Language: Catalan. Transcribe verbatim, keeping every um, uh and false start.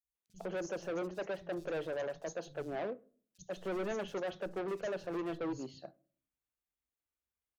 Els antecedents d'aquesta empresa de l'estat espanyol es troben en la subhasta pública a les Salines d'Eivissa.